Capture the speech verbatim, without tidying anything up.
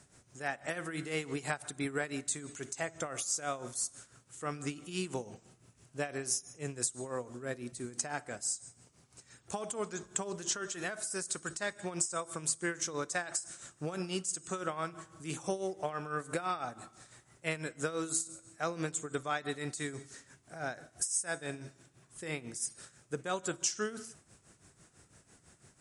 that every day we have to be ready to protect ourselves from the evil that is in this world, ready to attack us. Paul told the, told the church in Ephesus to protect oneself from spiritual attacks. One needs to put on the whole armor of God. And those elements were divided into uh, seven things. The belt of truth,